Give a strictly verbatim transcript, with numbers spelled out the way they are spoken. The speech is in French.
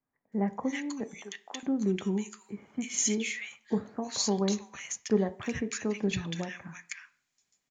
La commune de Kounoumégou est située au centre-ouest de la préfecture de la Ouaka.